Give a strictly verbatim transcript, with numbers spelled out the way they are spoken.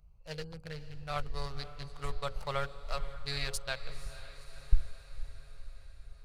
Alexander did not go with this group but followed a few years later.